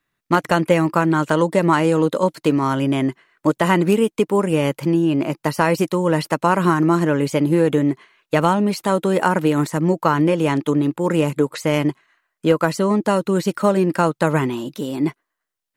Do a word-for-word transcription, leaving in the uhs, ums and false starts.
Matkanteon kannalta lukema ei ollut optimaalinen, mutta hän viritti purjeet niin, että saisi tuulesta parhaan mahdollisen hyödyn ja valmistautui arvionsa mukaan neljän tunnin purjehdukseen, joka suuntautuisi Colin kautta Raneigiin.